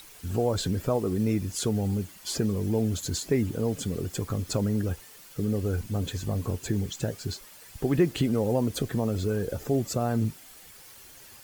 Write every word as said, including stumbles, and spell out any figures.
voice, and we felt that we needed someone with similar lungs to Steve, and ultimately we took on Tom Ingley from another Manchester band called Too Much Texas. But we did keep Noel on. We took him on as a, a full-time